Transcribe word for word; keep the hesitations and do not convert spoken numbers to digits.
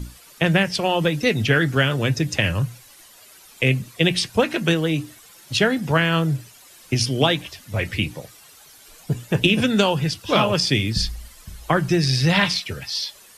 And that's all they did. And Jerry Brown went to town. And inexplicably, Jerry Brown is liked by people, even though his policies well, are disastrous.